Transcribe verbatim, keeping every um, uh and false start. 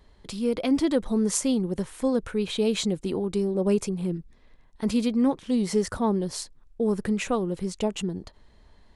He had entered upon the scene with a full appreciation of the ordeal awaiting him, and he did not lose his calmness or the control of his judgment.